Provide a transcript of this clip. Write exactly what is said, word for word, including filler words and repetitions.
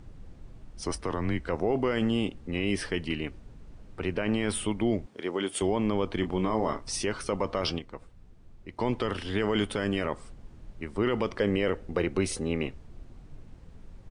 со стороны кого бы они ни исходили. Предание суду революционного трибунала всех саботажников и контрреволюционеров и выработка мер борьбы с ними.